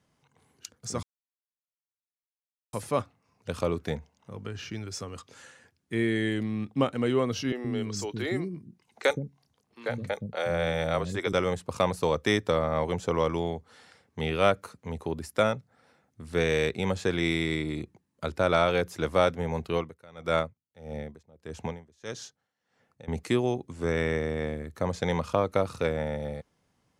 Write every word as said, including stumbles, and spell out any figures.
סחפה. לחלוטין. הרבה שין וסמך. מה, הם היו אנשים מסורתיים? כן, כן, כן. אבא שלי גדל במשפחה מסורתית, ההורים שלו עלו מעיראק, מקורדיסטן, ואימא שלי עלתה לארץ לבד ממונטריאול בקנדה בשנת שמונים ושש. הם הכירו, וכמה שנים אחר כך